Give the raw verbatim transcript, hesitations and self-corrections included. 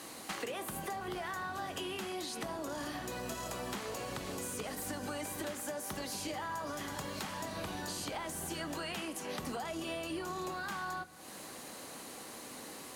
Представляла и ждала, сердце быстро застучало. Счастье быть твоею мамой.